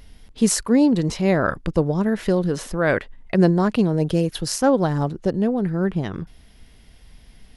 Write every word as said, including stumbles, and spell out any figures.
He screamed in terror, but the water filled his throat, and the knocking on the gates was so loud that no one heard him.